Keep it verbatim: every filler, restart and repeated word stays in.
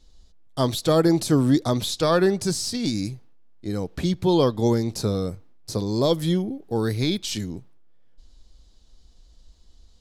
I'm starting to re- I'm starting to see, you know, people are going to to love you or hate you